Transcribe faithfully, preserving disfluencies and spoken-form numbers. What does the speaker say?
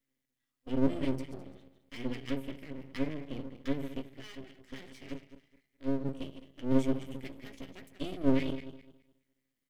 invented an African American African culture. Okay, I'm using African culture, but anyway,